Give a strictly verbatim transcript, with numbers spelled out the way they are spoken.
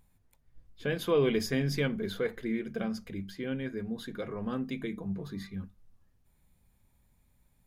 Ya en su adolescencia empezó a escribir transcripciones de música romántica y composición.